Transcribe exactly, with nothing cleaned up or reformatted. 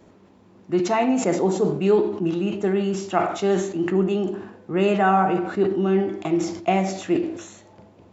the Chinese has also built military structures including radar equipment and airstrips